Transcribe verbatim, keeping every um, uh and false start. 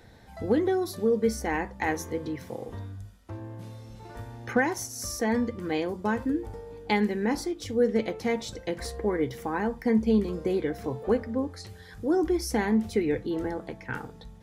Windows will be set as the default. Press Send Mail button, and the message with the attached exported file containing data for QuickBooks will be sent to your email account.